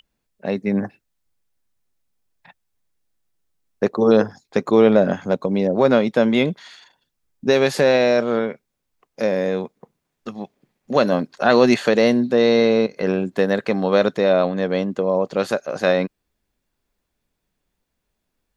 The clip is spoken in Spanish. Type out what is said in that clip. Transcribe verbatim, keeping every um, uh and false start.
Ahí tienes, te cubre, te cubre la, la comida. Bueno, y también debe ser, eh, bu- bueno, algo diferente el tener que moverte a un evento o a otro. O sea, o sea, en